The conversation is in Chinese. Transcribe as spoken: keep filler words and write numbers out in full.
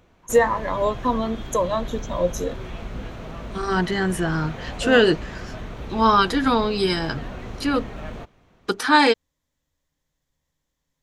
架，然后他们总要去调解。啊，这样子啊，就是哇，这种也就不太